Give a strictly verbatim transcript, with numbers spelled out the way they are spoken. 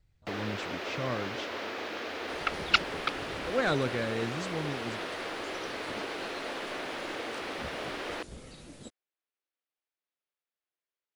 When they should be charged. The way I look at it is this woman is...